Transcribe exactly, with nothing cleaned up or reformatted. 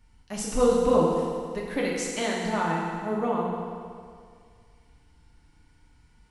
I suppose both the critics and I are wrong.